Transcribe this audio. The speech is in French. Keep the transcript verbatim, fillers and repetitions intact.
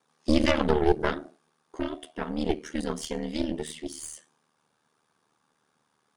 Yverdon-les-Bains compte parmi les plus anciennes villes de Suisse.